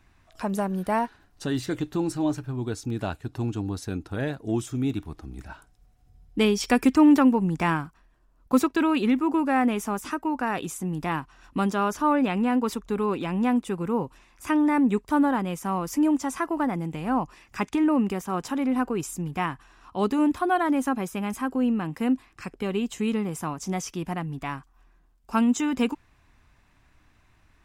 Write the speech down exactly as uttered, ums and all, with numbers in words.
감사합니다. 자, 이 시각 교통 상황 살펴보겠습니다. 교통정보센터의 오수미 리포터입니다. 네, 이 시각 교통정보입니다. 고속도로 일부 구간에서 사고가 있습니다. 먼저 서울 양양고속도로 양양 쪽으로 상남 육 터널 안에서 승용차 사고가 났는데요. 갓길로 옮겨서 처리를 하고 있습니다. 어두운 터널 안에서 발생한 사고인 만큼 각별히 주의를 해서 지나시기 바랍니다. 광주 대구